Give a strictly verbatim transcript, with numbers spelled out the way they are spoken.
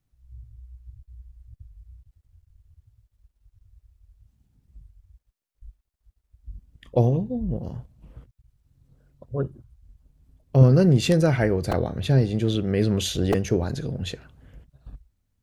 哦，我哦，那你现在还有在玩吗？现在已经就是没什么时间去玩这个东西了。